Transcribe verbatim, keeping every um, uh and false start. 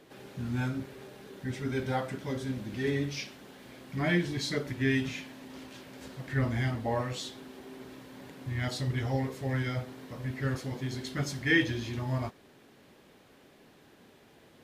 And then here's where the adapter plugs into the gauge. And I usually set the gauge up here on the handlebars. You have somebody hold it for you, but be careful with these expensive gauges. You don't want to